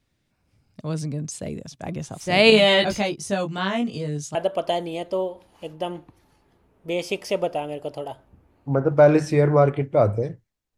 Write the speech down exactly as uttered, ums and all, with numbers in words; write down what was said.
I wasn't going to say this, but I guess I'll say, say it. it. Okay, so mine is. ज़्यादा पता नहीं है तो एकदम बेसिक से बता मेरे को थोड़ा. मतलब पहले शेयर मार्केट पे आते हैं.